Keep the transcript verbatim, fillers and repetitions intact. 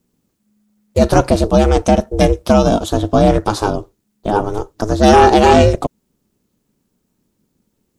y otro que se podía meter dentro de, o sea, se podía ir al pasado, digamos, ¿no? Entonces era, era el